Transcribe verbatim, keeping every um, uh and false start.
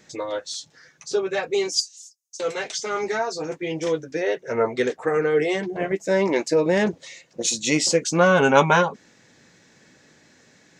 Nice. So with that being said, until next time, guys, I hope you enjoyed the vid, and I'm getting it chronoed in and everything. Until then, this is G six nine, and I'm out.